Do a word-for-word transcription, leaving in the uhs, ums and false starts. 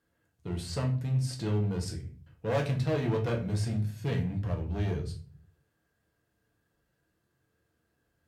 There's something still missing. Well, I can tell you what that missing thing probably is.